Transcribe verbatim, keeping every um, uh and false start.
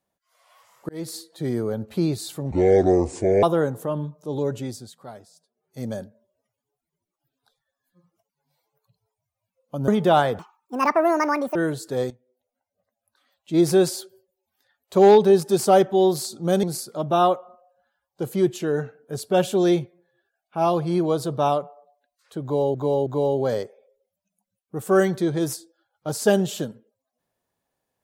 Grace to you and peace from God our Father and from the Lord Jesus Christ. Amen. On the he died, in that upper room on one Thursday, Jesus told his disciples many things about the future, especially how he was about to go, go, go away, referring to his ascension.